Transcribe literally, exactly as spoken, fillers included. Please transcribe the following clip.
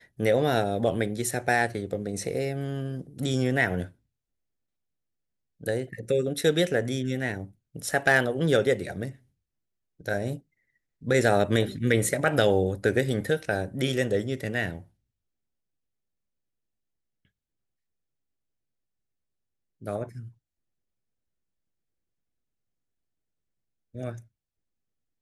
Nếu mà bọn mình đi Sapa thì bọn mình sẽ đi như thế nào nhỉ? Đấy, tôi cũng chưa biết là đi như thế nào. Sapa nó cũng nhiều địa điểm ấy. Đấy, bây giờ mình mình sẽ bắt đầu từ cái hình thức là đi lên đấy như thế nào. Đó, đúng rồi.